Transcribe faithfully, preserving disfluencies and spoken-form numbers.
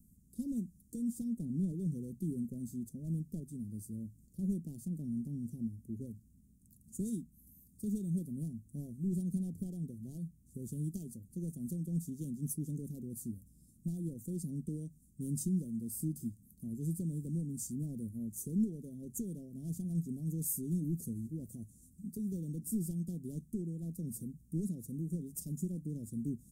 他们跟香港没有任何的地缘关系，从外面调进来的时候，他会把香港人当人看吗？不会。所以这些人会怎么样？哦，路上看到漂亮的，来有钱一带走。这个反送中期间已经出现过太多次了。那有非常多年轻人的尸体，哦，就是这么一个莫名其妙的哦，全裸的哦坐的，然后香港警方说死因无可疑。我靠，这个人的智商到底要堕落到这种程多少程度，或者是残缺到多少程度？